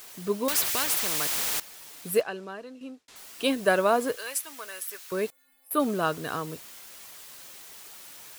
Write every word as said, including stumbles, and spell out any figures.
بہٕ گوس پس ہمت زِ المارین ہٕنٛدۍ کینٛہہ دروازٕ ٲسۍ نہٕ منٲسب پٲٹھۍ سوٚم لاگنہٕ آمٕتۍ۔